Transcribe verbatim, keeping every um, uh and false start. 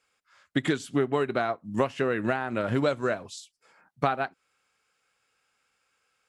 because we're worried about Russia, Iran, or whoever else. Bad actors.